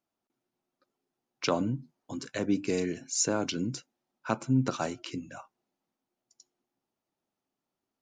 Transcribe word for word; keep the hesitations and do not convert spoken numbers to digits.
John und Abigail Sargent hatten drei Kinder.